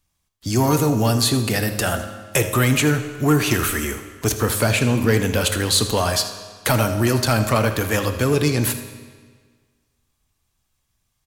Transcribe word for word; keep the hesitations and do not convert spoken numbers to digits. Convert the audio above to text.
You're the ones who get it done. At Grainger, we're here for you with professional-grade industrial supplies. Count on real-time product availability and...